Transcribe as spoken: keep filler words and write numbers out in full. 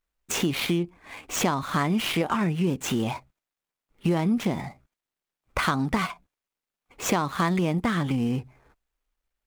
启诗，小寒十二月节。元稹，唐代。小寒连大吕，